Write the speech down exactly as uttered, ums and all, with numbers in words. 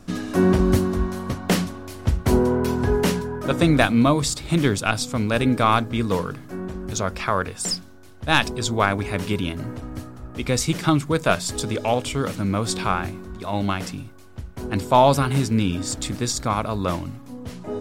The thing that most hinders us from letting God be Lord is our cowardice. That is why we have Gideon, because he comes with us to the altar of the Most High, the Almighty, and falls on his knees to this God alone.